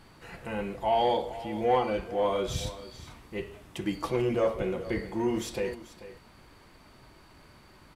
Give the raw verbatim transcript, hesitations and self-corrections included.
and all he wanted was it to be cleaned up and the big grooves taken.